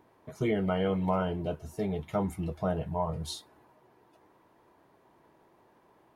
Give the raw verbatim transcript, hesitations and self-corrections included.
clear in my own mind that the thing had come from the planet Mars.